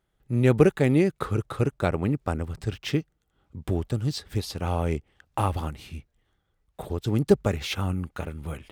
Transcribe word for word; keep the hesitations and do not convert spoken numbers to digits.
نیبرٕ کنہِ كھٕر كھٕر كروٕنہِ پنہٕ ؤتھٕر چھِ بھوٗتن ہٕنز پھِسراریہ آوان ہی ، كھوژوٕنۍ تہٕ پریشان كرن وٲلۍ ۔